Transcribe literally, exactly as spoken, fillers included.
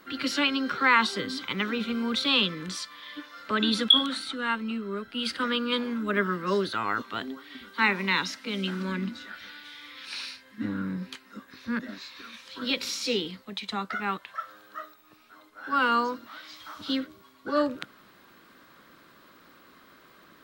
because signing crashes and everything will change. But he's supposed to have new rookies coming in, whatever those are, but I haven't asked anyone. Hmm. Let's see what to talk about. Well, he will...